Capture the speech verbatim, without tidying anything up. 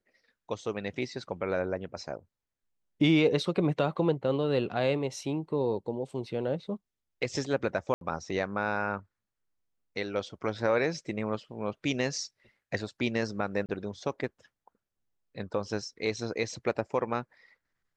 Costo-beneficio es comprarla del año pasado. Y eso que me estabas comentando del A M cinco, ¿cómo funciona eso? Esta es la plataforma, se llama, eh, los procesadores tienen unos, unos pines, esos pines van dentro de un socket, entonces esa, esa plataforma